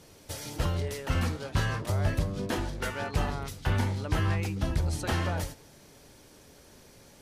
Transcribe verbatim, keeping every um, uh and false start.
Yeah, let's do that shit, right? Grab that lime, lemonade, let's take it back.